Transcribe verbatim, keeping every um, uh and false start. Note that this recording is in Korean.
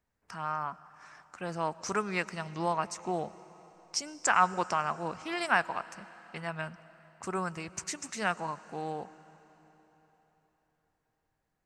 다. 그래서 구름 위에 그냥 누워가지고 진짜 아무것도 안 하고 힐링할 것 같아. 왜냐면 구름은 되게 푹신푹신할 것 같고